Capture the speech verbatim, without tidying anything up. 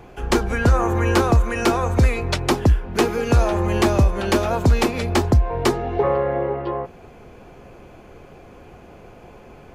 Baby, love me, love me, love me. Baby, love me, love me, love me.